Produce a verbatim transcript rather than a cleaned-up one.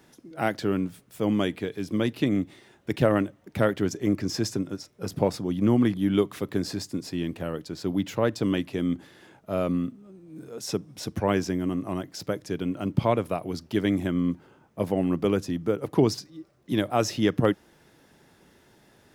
actor and filmmaker is making the current character as inconsistent as, as possible. You normally you look for consistency in character, so we tried to make him um, su surprising and un unexpected, and, and part of that was giving him a vulnerability. But of course, you know, as he approached